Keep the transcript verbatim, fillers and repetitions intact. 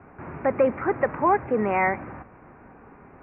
But they put the pork in there